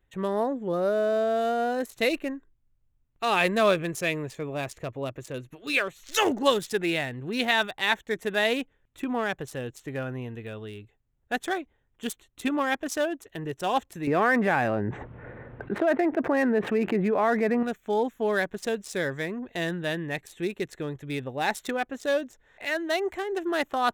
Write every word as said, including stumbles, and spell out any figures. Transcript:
Jamal was taken. Oh, I know I've been saying this for the last couple episodes, but we are so close to the end. We have, after today, two more episodes to go in the Indigo League. That's right. Just two more episodes, and it's off to the Orange Islands. So I think the plan this week is you are getting the full four episode serving, and then next week it's going to be the last two episodes, and then kind of my thoughts